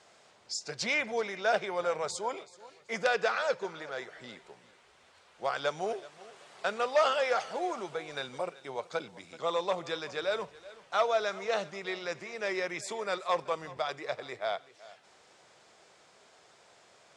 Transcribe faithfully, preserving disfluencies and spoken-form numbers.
استجيبوا لله وللرسول إذا دعاكم لما يحييكم واعلموا أن الله يحول بين المرء وقلبه. قال الله جل جلاله: أولم يهد للذين يرثون الأرض من بعد أهلها